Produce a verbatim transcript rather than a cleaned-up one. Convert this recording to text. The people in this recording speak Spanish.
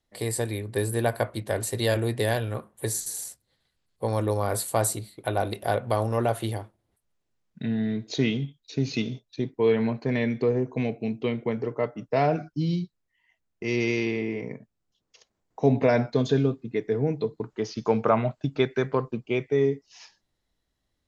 que salir desde la capital sería lo ideal, ¿no? Pues como lo más fácil, a la, li- a- va uno a la fija. Mm, sí, sí, sí, sí, podremos tener entonces como punto de encuentro capital y eh, comprar entonces los tiquetes juntos, porque si compramos tiquete por tiquete,